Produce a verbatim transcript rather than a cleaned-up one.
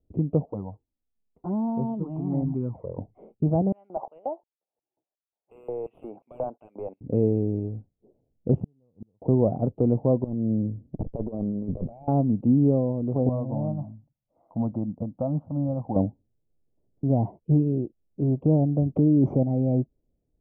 distintos juegos. Ah, eso es como un videojuego. ¿Y Valorant lo juegas? Eh, sí, Valorant también. Eh, ese lo juego harto, lo he jugado con, hasta con mi papá, mi tío, lo he jugado con... Como que en, en toda mi familia lo jugamos. Ya, ¿y, y qué onda? ¿En qué división había ahí?